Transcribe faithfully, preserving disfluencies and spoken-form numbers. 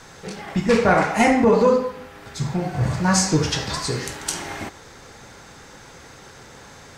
Бидний байгаа ам бол зөвхөн Бурханаас өгч чадах зүйл.